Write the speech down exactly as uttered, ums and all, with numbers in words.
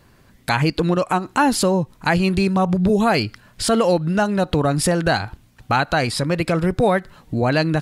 Kahit umuno ang aso ay hindi mabubuhay sa loob ng naturang selda. Batay sa medical report, walang